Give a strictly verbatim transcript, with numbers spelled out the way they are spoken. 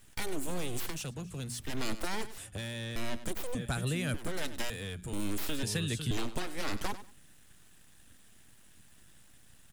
À nouveau, Yves Chabot pour une supplémentaire. Euh, Peux-tu nous parler un peu de, pour ceux et celles qui ne l'ont pas vu encore?